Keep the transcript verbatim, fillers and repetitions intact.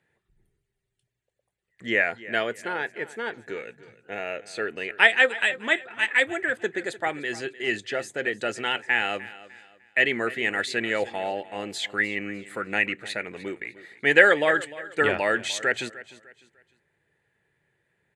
Yeah, no, it's not. It's not good. Uh, certainly, I, I, I might. I I wonder if the biggest problem is is just that it does not have Eddie Murphy and Arsenio Hall on screen for ninety percent of the movie. I mean, there are large, there are Yeah. large stretches.